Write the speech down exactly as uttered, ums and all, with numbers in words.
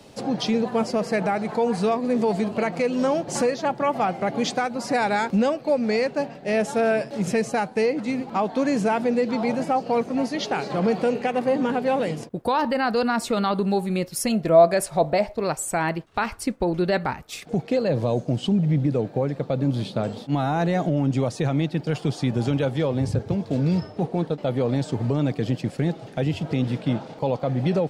Discutindo com a sociedade e com os órgãos envolvidos para que ele não seja aprovado, para que o Estado do Ceará não cometa essa insensatez de autorizar a vender bebidas alcoólicas nos estados, aumentando cada vez mais a violência. O coordenador nacional do Movimento Sem Drogas, Roberto Lassari, participou do debate. Por que levar o consumo de bebida alcoólica para dentro dos estádios? Uma área onde o acirramento entre as torcidas, onde a violência é tão comum, por conta da violência urbana que a gente enfrenta, a gente entende que colocar bebida